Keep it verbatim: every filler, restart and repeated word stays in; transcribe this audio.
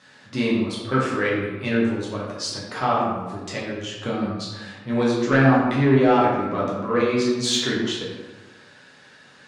Dean was perforated at intervals by the staccato of the Tenger's guns and was drowned periodically by the brazen screech that